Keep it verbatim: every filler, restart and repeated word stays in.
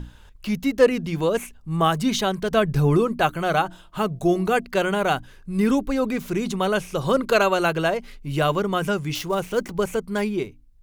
कितीतरी दिवस माझी शांतता ढवळून टाकणारा हा गोंगाट करणारा, निरुपयोगी फ्रीज मला सहन करावा लागलाय यावर माझा विश्वासच बसत नाहीये!